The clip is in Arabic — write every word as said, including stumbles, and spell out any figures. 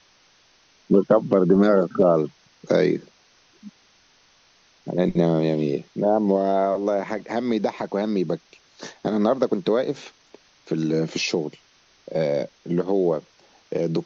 مكبر دماغك خالص. ايوه على النعم يا مية. نعم والله يا حاج، هم يضحك وهم يبكي. انا النهارده كنت واقف في ال- في الشغل، آه، اللي هو آه،